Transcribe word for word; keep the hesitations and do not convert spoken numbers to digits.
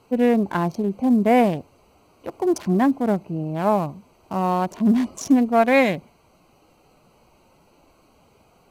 들은 아실 텐데 쪼끔 장난꾸러기예요. 어 장난치는 거를